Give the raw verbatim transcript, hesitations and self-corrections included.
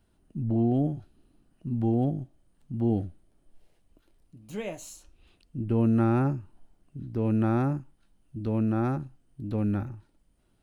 Bu, bu, bu. Dress. Dona, dona, dona, dona.